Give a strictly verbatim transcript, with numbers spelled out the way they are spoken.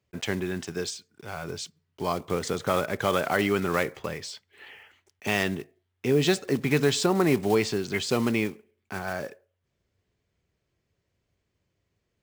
and turned it into this uh, this blog post. I was called I called it "Are You in the Right Place?" And it was just because there's so many voices, there's so many uh,